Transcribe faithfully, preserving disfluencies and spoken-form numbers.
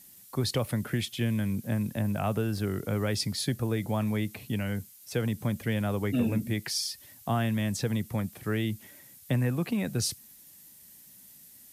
Gustav and Christian and and, and others are, are racing Super League one week, you know, seventy point three another week, mm. Olympics, Ironman seventy point three, and they're looking at this.